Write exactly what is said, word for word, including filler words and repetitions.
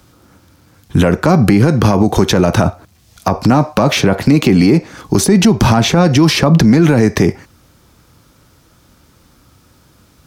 लड़का बेहद भावुक हो चला था। अपना पक्ष रखने के लिए उसे जो भाषा, जो शब्द मिल रहे थे,